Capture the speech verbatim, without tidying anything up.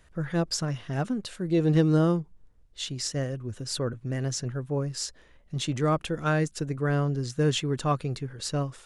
"Perhaps I haven't forgiven him, though," she said with a sort of menace in her voice, and she dropped her eyes to the ground as though she were talking to herself.